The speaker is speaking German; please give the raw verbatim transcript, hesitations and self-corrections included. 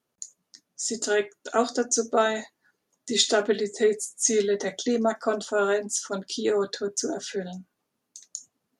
Sie trägt auch dazu bei, die Stabilitätsziele der Klimakonferenz von Kyoto zu erfüllen.